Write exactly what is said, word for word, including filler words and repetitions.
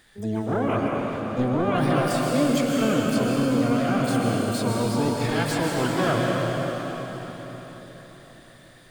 The aurora, the aurora has huge curves along the ionosphere, so as they pass over them,